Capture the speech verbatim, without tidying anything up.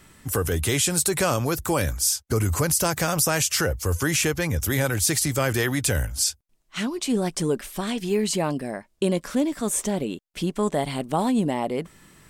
for vacations to come with Quince. Go to quince.com slash trip for free shipping and three sixty-five day returns. How would you like to look five years younger? In a clinical study, people that had volume added